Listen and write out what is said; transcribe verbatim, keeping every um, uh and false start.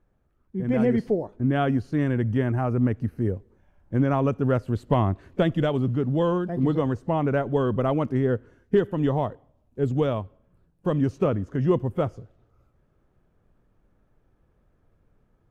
You've been here before. And now you're seeing it again. How does it make you feel? And then I'll let the rest respond. Thank you. That was a good word. Thank and we're going to respond to that word. But I want to hear, hear from your heart as well, from your studies, because you're a professor.